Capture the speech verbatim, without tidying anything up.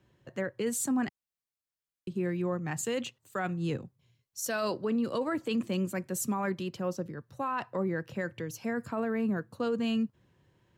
There is someone to hear your message from you. So when you overthink things like the smaller details of your plot or your character's hair coloring or clothing,